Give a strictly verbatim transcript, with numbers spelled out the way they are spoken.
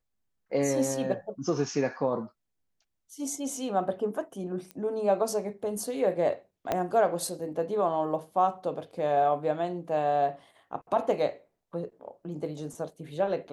Sì, sì, Eh, perché non so se sei d'accordo. Sì, sì, sì, ma perché infatti l'ul- l'unica cosa che penso io è che e ancora questo tentativo non l'ho fatto perché ovviamente, a parte che que- l'intelligenza artificiale